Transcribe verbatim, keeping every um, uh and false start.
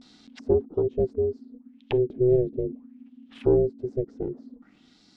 Self-consciousness and timidity shows to success.